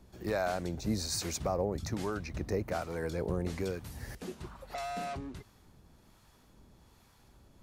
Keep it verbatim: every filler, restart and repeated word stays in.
Yeah, I mean, Jesus, there's about only two words you could take out of there that were any good. Um,